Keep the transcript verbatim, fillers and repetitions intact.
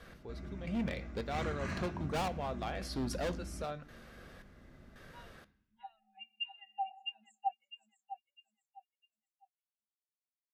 was Kumahime, the daughter of Tokugawa Ieyasu's eldest son.